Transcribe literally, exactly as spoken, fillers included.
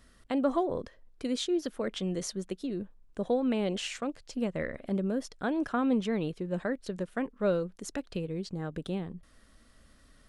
And behold, to the shoes of fortune this was the cue. The whole man shrunk together, and a most uncommon journey through the hearts of the front row of the spectators now began.